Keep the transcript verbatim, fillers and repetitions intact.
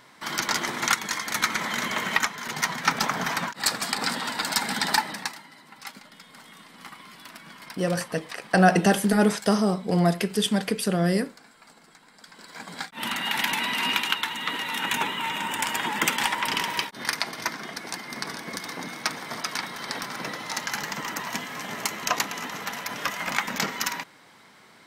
يا بختك. انا انت عارف ان انا روحتها وما ركبتش مركب شراعية.